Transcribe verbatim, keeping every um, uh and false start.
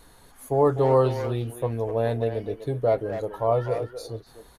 Four doors lead from the landing into two bedrooms, a closet, et cetera.